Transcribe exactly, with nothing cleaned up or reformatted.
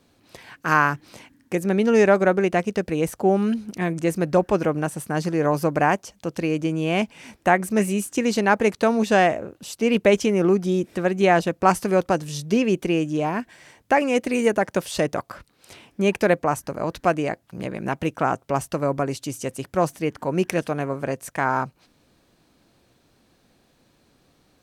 A keď sme minulý rok robili takýto prieskum, kde sme dopodrobna sa snažili rozobrať to triedenie, tak sme zistili, že napriek tomu, že štyri pätiny ľudí tvrdia, že plastový odpad vždy vytriedia, tak netriedia takto všetok. Niektoré plastové odpady, neviem, napríklad plastové obaly z čistiacich prostriedkov, mikrotonové vrecká,